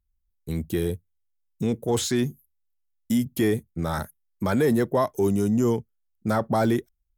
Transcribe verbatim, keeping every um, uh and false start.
nke nkwụsi ike na ma na-enyekwa onyonyo na-akpali